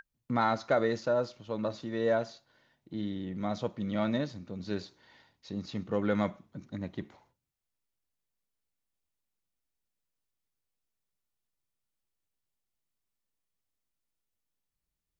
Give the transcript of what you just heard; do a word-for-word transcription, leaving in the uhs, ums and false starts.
más cabezas, pues, son más ideas y más opiniones, entonces sin, sin problema en en equipo.